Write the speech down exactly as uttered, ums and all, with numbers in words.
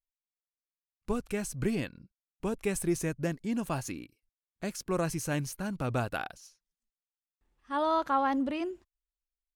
Podcast Brain, podcast riset dan inovasi. Eksplorasi sains tanpa batas. Halo kawan Brain.